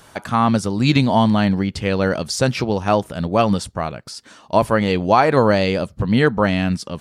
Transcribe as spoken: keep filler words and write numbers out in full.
dot com is a leading online retailer of sensual health and wellness products, offering a wide array of premier brands of